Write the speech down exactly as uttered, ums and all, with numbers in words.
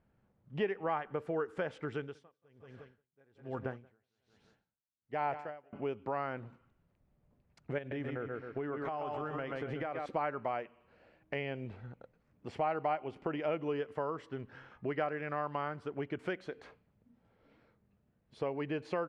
Get it right before it festers into something that is more dangerous. Guy I traveled with, Brian Van Devener. We were college roommates, and he got a spider bite. And the spider bite was pretty ugly at first, and we got it in our minds that we could fix it. So we did surgery